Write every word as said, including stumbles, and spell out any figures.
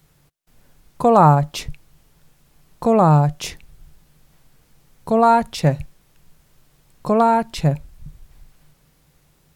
koláč, koláč, koláče, koláče.